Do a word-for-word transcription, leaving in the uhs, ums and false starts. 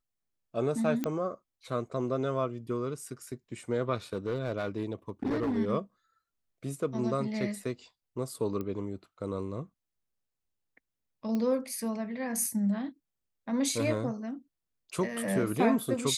Ana Hı hı. sayfama çantamda ne var videoları sık sık düşmeye başladı. Herhalde yine popüler Hmm, oluyor. Biz de bundan olabilir. çeksek nasıl olur benim YouTube kanalına? Olur, güzel olabilir aslında. Ama Hı şey hı. yapalım. Çok e, tutuyor biliyor musun? farklı bir Çok